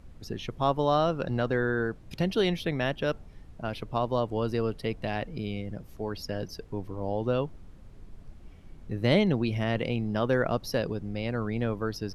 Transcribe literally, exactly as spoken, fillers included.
was it Shapovalov? Another potentially interesting matchup. Uh, Shapovalov was able to take that in four sets overall, though. Then we had another upset with Mannarino versus